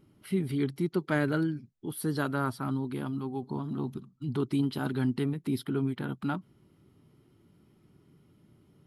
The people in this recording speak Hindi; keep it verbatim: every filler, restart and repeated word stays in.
फिर भीड़ थी तो पैदल उससे ज़्यादा आसान हो गया हम लोगों को। हम लोग दो तीन चार घंटे में तीस किलोमीटर अपना